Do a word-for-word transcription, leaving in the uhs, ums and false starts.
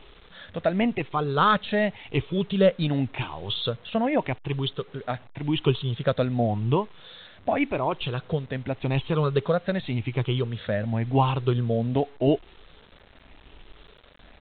totalmente fallace e futile in un caos. Sono io che attribuisco, attribuisco il significato al mondo. Poi però c'è la contemplazione. Essere una decorazione significa che io mi fermo e guardo il mondo o